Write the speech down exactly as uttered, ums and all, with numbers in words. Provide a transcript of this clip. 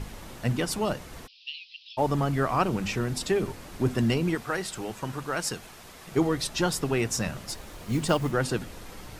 And guess what? All them on your auto insurance too, with the Name Your Price tool from Progressive. It works just the way it sounds. You tell Progressive,